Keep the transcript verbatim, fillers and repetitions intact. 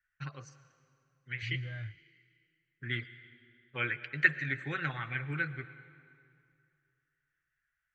أصلًا ليه ماشي، بقى؟ ليه؟ هاقول لك، أنت التليفون لو عمله لك ب